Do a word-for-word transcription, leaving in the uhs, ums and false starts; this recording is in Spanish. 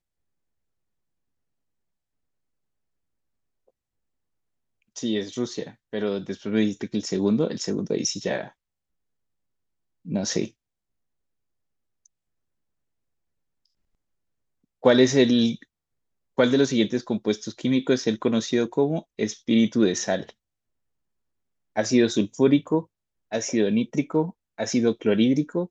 Sí, es Rusia, pero después me dijiste que el segundo, el segundo ahí sí ya, no sé. ¿Cuál es el, cuál de los siguientes compuestos químicos es el conocido como espíritu de sal? Ácido sulfúrico, ácido nítrico, ácido clorhídrico